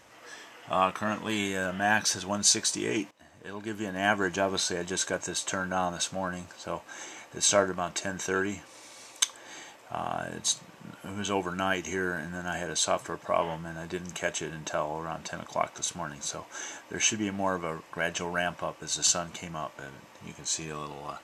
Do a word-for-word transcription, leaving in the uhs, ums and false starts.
Uh, currently uh, max is one sixty-eight. It'll give you an average. Obviously I just got this turned on this morning, so it started about ten thirty. Uh, it's, it was overnight here, and then I had a software problem and I didn't catch it until around ten o'clock this morning, so there should be more of a gradual ramp up as the sun came up, and you can see a little uh,